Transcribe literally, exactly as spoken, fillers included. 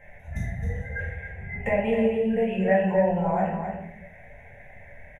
தனிலிருந்து இறங்கோமான்